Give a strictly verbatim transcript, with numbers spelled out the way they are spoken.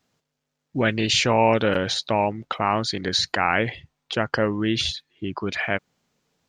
When he saw the storm clouds in the sky, Jacques wished he could have